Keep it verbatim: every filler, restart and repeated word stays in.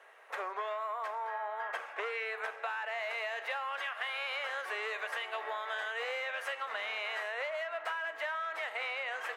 Come on, everybody, join your hands. Every single woman, every single man.